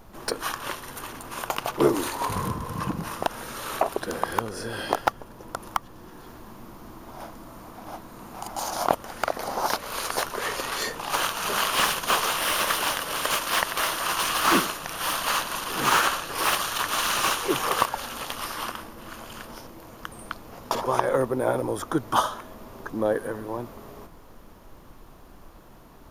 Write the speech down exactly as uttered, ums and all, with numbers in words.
Whoa. What the hell is that? Goodbye, urban animals. Goodbye. Good night, everyone.